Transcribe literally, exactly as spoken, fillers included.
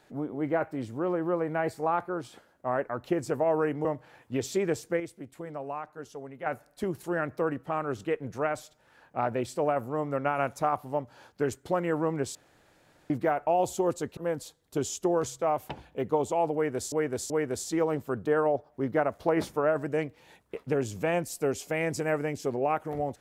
We, we got these really, really nice lockers. All right, our kids have already moved them. You see the space between the lockers, so when you got two three hundred thirty pounders getting dressed, uh, they still have room. They're not on top of them. There's plenty of room to. We've got all sorts of compartments to store stuff. It goes all the way this way, this way the ceiling for Daryl. We've got a place for everything. There's vents, there's fans and everything, so the locker room won't.